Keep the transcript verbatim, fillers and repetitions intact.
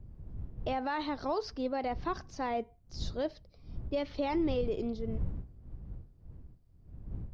Er war Herausgeber der Fachzeitschrift "Der Fernmelde-Ingenieur".